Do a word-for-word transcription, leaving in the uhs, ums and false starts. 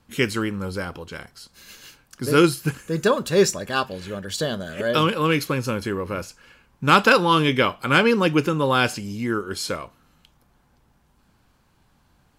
kids are eating those Apple Jacks. Because those they don't taste like apples. You understand that, right? Let me, let me explain something to you real fast. Not that long ago, and I mean like within the last year or so,